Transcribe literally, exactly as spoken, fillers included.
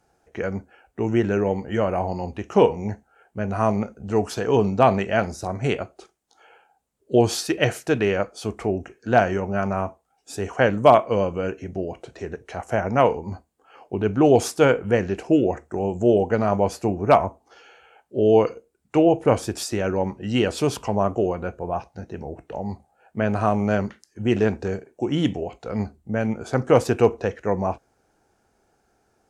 Då ville de göra honom till kung, men han drog sig undan i ensamhet. Och efter det så tog lärjungarna sig själva över i båt till Kafarnaum. Och det blåste väldigt hårt och vågorna var stora. Och då plötsligt ser de Jesus komma gående på vattnet emot dem. Men han eh, ville inte gå i båten. Men sen plötsligt upptäckte de att